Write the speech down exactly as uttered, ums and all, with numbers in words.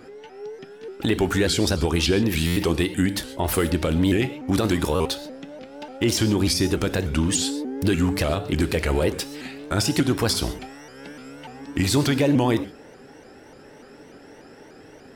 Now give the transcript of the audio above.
Les populations aborigènes vivaient dans des huttes, en feuilles de palmier ou dans des grottes. Et ils se nourrissaient de patates douces, de yucca et de cacahuètes, ainsi que de poissons. Ils ont également été